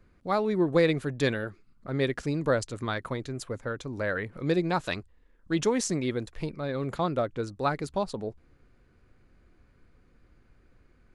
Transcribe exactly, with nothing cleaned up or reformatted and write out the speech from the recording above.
While we were waiting for dinner, I made a clean breast of my acquaintance with her to Larry, omitting nothing, rejoicing even to paint my own conduct as black as possible.